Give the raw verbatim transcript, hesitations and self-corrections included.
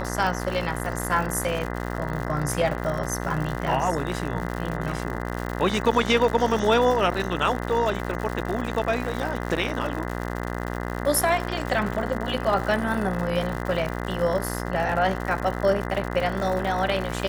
cosas suelen hacer sunset con conciertos, banditas. Ah, buenísimo, buenísimo. Oye, ¿cómo llego? ¿Cómo me muevo? ¿Arriendo un auto? ¿Hay transporte público para ir allá? ¿Hay tren o algo? Vos sabés que el transporte público acá no anda muy bien, los colectivos. La verdad es que capaz podés estar esperando una hora y no